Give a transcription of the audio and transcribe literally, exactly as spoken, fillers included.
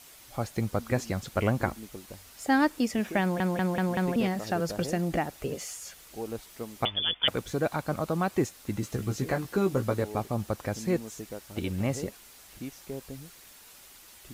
hosting podcast yang super lengkap. Sangat user-friendly, ya seratus persen gratis. Episode akan otomatis didistribusikan ke berbagai platform podcast hits di Indonesia.